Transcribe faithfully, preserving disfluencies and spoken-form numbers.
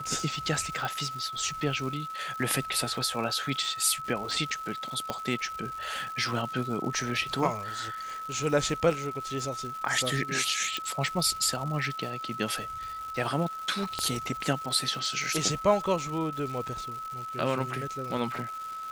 c'est efficace, les graphismes ils sont super jolis. Le fait que ça soit sur la Switch, c'est super aussi. Tu peux le transporter, tu peux jouer un peu où tu veux chez toi. Ah, je, je lâchais pas le jeu quand il est sorti. Ah, je te, je, je, franchement, c'est vraiment un jeu qui, a, qui est bien fait. Il y a vraiment tout qui a été bien pensé sur ce jeu. Et j'ai pas encore joué aux deux, moi perso. Donc, ah, moi non plus. Moi non plus.